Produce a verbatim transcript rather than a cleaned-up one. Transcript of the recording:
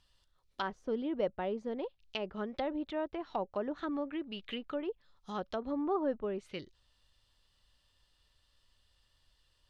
পাচলিৰ বেপাৰীজনে এঘণ্টাৰ ভিতৰতে সকলো সামগ্ৰী বিক্ৰী কৰি হতভম্ব হৈ পৰিছিল।